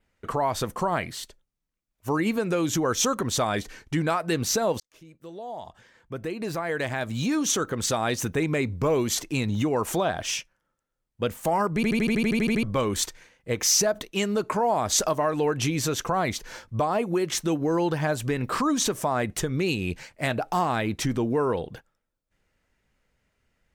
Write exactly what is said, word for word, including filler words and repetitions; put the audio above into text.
the cross of Christ. For even those who are circumcised do not themselves keep the law, but they desire to have you circumcised that they may boast in your flesh. But far be, be, be, be, be, be boast except in the cross of our Lord Jesus Christ, by which the world has been crucified to me and I to the world.